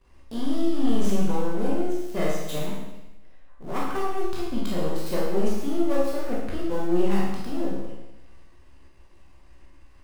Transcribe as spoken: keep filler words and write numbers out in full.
Easy boys, says Jack. Walk on your tippy toes till we see what sort of people we have to deal with.